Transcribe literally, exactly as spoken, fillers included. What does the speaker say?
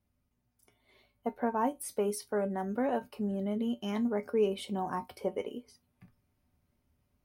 It provides space for a number of community and recreational activities.